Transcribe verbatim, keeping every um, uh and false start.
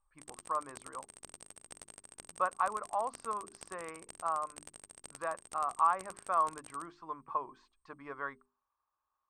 people from Israel. But I would also say um, that uh, I have found the Jerusalem Post to be a very